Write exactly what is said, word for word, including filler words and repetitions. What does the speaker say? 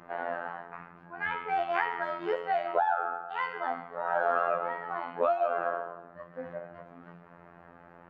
When I say Angela, you say woo! Angela! Angela! Woo!